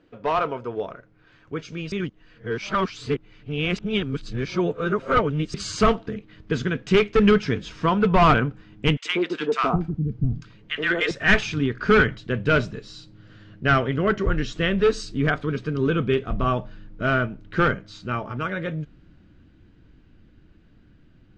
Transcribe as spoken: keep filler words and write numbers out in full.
the bottom of the water, which means something that's going to take the nutrients from the bottom and take it to the top. And there is actually a current that does this. Now, in order to understand this, you have to understand a little bit about um, currents. Now, I'm not going to get into